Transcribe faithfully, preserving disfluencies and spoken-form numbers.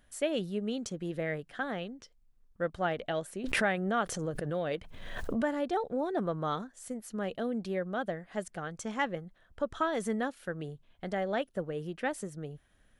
"Say, you mean to be very kind," replied Elsie, trying not to look annoyed. "But I don't want a mamma, since my own dear mother has gone to heaven. Papa is enough for me, and I like the way he dresses me."